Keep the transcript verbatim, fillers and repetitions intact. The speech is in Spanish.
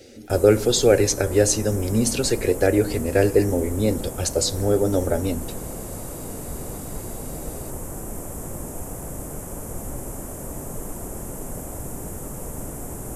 Adolfo Suárez había sido ministro secretario general del movimiento hasta su nuevo nombramiento.